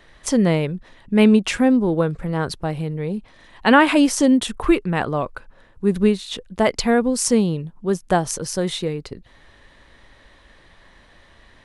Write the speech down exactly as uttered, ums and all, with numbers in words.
The name made me tremble when pronounced by Henry, and I hastened to quit Matlock, with which that terrible scene was thus associated.